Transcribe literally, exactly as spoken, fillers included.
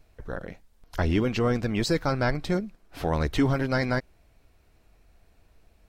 library. Are you enjoying the music on Magnatune? For only two hundred ninety-nine dollars